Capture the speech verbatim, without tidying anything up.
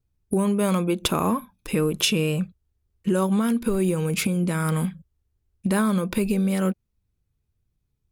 Wun bene bito pe ocer. Lok man pe oyomo cwiny dano. Dano pe gimito